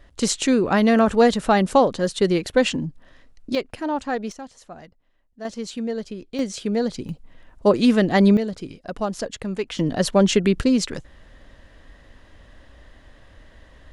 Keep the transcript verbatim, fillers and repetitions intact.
'Tis true, I know not where to find fault as to the expression, yet cannot I be satisfied that his humility is humility, or even an humility upon such conviction as one should be pleased with.